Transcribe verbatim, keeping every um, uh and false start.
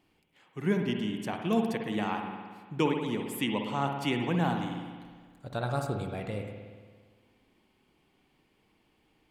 เรื่องดีๆจากโลกจักรยานโดยเอี่ยวศิวภาคเจียนวนาลีขอต้อนรับเข้าสู่นิวไบเด็ก